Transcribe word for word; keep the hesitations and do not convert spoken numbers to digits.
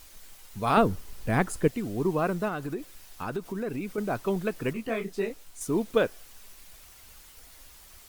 Wow! Tax கட்டி ஒரு வாரம் தான் ஆகுது, அதுக்குள்ள ரீஃபண்ட் அக்கவுண்ட்ல கிரெடிட் ஆயிடுச்சே, சூப்பர்.